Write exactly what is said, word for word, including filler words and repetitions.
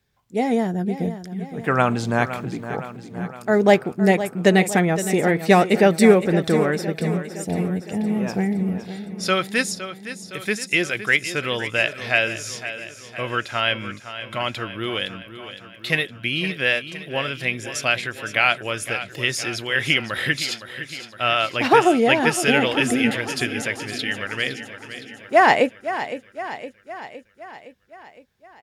Yeah, yeah, that'd be yeah, good. Yeah, that'd yeah. be like around his neck would be cool. Yeah. Or like or next like the next time y'all see, or if y'all if y'all do open the doors, we can say like, oh, yeah. Yeah. So if this so if this if this is a great citadel that has over time gone to ruin, can it be that one of the things that Slasher forgot was that this is where he emerged? Uh, like this, oh, yeah. like this citadel yeah, is the entrance to the Sexy Mystery Murder Maze. Yeah, it, yeah, it, yeah, it, yeah, it, yeah, it, yeah, it, yeah.